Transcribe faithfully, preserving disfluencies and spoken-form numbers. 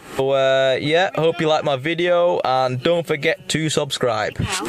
So uh, yeah, hope you like my video and don't forget to subscribe.